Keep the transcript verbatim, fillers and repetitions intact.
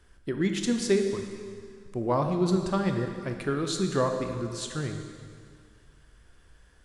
It reached him safely, but while he was untying it, I carelessly dropped the end of the string.